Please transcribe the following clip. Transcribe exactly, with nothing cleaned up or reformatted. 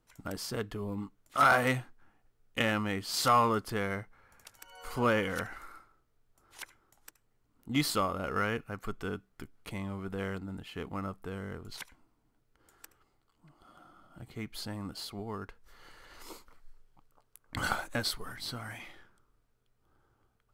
I said to him, I am a solitaire player. You saw that, right? I put the, the king over there and then the shit went up there. It was... I keep saying the sword. S word, sorry.